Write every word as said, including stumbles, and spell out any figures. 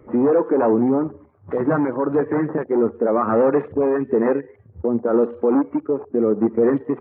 Considero que la unión es la mejor defensa que los trabajadores pueden tener contra los políticos de los diferentes